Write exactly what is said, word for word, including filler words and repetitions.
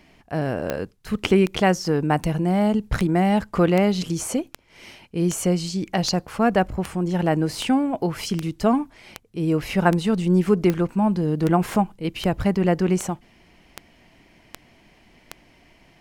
euh, toutes les classes maternelles, primaires, collèges, lycées. Et il s'agit à chaque fois d'approfondir la notion au fil du temps et au fur et à mesure du niveau de développement de, de l'enfant et puis après de l'adolescent.